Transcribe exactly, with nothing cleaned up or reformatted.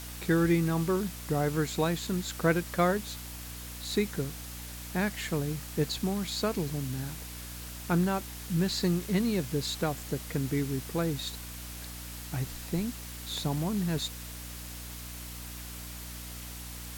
security number, driver's license, credit cards. Seeker, actually, it's more subtle than that. I'm not missing any of this stuff that can be replaced. I think someone has